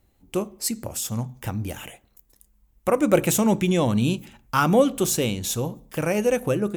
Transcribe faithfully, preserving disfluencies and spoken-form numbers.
si possono cambiare. Proprio perché sono opinioni, ha molto senso credere quello che